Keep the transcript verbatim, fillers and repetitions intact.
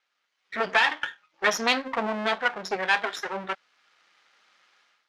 Plutarc l'esment com un noble considerat el segon per